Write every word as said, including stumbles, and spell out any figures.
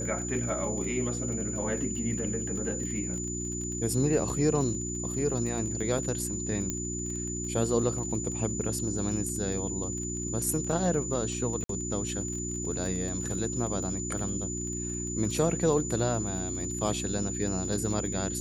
رجعت لها، او ايه مثلا الهوايات الجديدة اللي انت بدأت فيها؟ يا زميلي، اخيرا اخيرا يعني رجعت ارسم تاني. مش عايز اقول لك انا كنت بحب الرسم زمان ازاي والله، بس انت عارف بقى الشغل والدوشة والايام خلتني ابعد عن الكلام ده. من شهر كده قلت لا، ما, ما ينفعش اللي انا فيه، انا لازم ارجع ارسم.